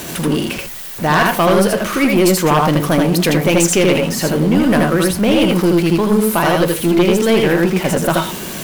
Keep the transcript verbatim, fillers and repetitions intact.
week. That follows a previous drop in claims during Thanksgiving, so the new numbers may include people who filed a few days later because of the